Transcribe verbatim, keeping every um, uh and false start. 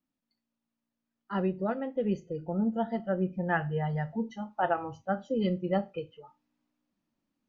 Habitualmente viste con un traje tradicional de Ayacucho para mostrar su identidad quechua.